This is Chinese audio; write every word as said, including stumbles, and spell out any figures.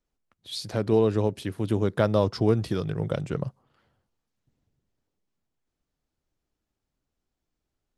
洗太多了之后皮肤就会干到出问题的那种感觉嘛。